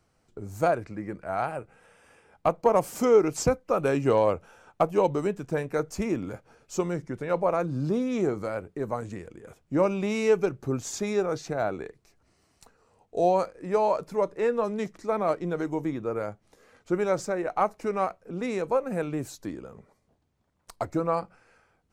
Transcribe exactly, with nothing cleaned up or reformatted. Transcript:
verkligen är. Att bara förutsätta det gör att jag behöver inte tänka till så mycket, utan jag bara lever evangeliet. Jag lever, pulserar kärlek. Och jag tror att en av nycklarna innan vi går vidare, så vill jag säga att kunna leva den här livsstilen. Att kunna